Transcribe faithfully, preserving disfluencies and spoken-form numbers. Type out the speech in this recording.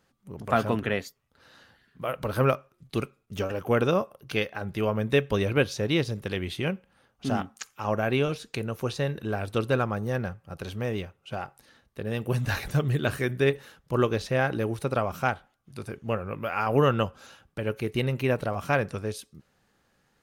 Falcon ejemplo, Crest. Por ejemplo, tú, yo recuerdo que antiguamente podías ver series en televisión, o sea, mm. a horarios que no fuesen las dos de la mañana, a tres media. O sea, tened en cuenta que también la gente, por lo que sea, le gusta trabajar. Entonces, bueno, no, a algunos no, pero que tienen que ir a trabajar. Entonces,